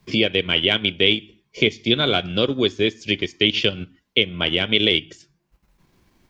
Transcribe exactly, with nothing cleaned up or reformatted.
de Miami-Dade gestiona la Northwest District Station en Miami Lakes.